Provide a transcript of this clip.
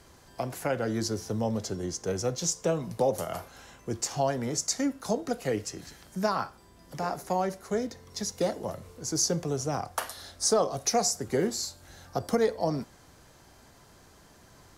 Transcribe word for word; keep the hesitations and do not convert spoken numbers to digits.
I'm afraid I use a thermometer these days. I just don't bother with timing. It's too complicated. That, about five quid, just get one. It's as simple as that. So I truss the goose. I put it on